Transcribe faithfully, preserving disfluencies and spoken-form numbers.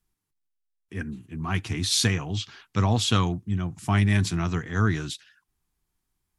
in, in my case, sales, but also, you know, finance and other areas.